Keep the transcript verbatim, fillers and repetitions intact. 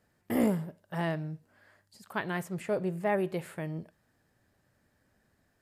um, which is quite nice. I'm sure it'll be very different